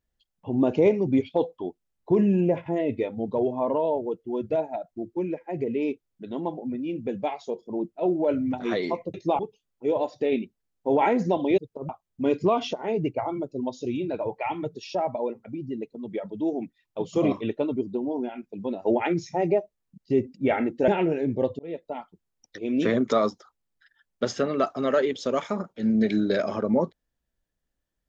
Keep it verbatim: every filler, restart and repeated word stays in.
هم كانوا بيحطوا كل حاجه مجوهرات وذهب وكل حاجه، ليه؟ لان هم مؤمنين بالبعث والخلود. اول ما حقيقي. هيتحط يطلع هيقف تاني. هو عايز لما يطلع ما يطلعش عادي كعامه المصريين او كعامه الشعب او العبيد اللي كانوا بيعبدوهم، او سوري اه اللي كانوا بيخدموهم يعني في البناء. هو عايز حاجه ت- يعني ترجع له الامبراطوريه بتاعته. فاهمني؟ فهمت قصدك. بس انا لا، انا رايي بصراحه ان الاهرامات